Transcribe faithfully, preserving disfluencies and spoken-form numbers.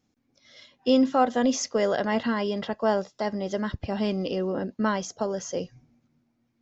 Un ffordd annisgwyl y mae rhai yn rhagweld defnydd y mapio hyn yw ym maes polisi.